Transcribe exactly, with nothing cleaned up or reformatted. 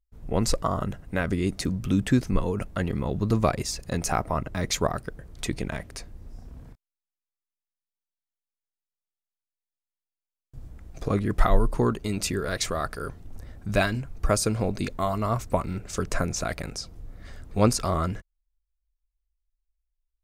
Once on, navigate to Bluetooth mode on your mobile device and tap on X-Rocker to connect. Plug your power cord into your X-Rocker. Then, press and hold the on-off button for ten seconds. Once on,